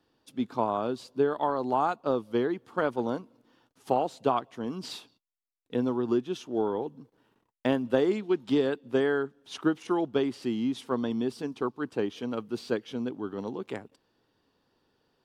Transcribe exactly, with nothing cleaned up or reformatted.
because there are a lot of very prevalent false doctrines in the religious world, and they would get their scriptural bases from a misinterpretation of the section that we're going to look at.